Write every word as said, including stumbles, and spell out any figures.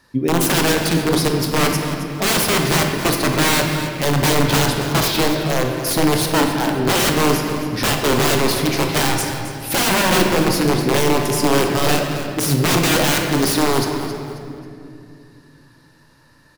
You inside out two four seven sports. Also drop the crystal ball and then Josh the question of Sooner Scope at Rivals. Drop the Rivals Futurecast. Far out when the Sooners landed to see what it. This is one day after the Sooners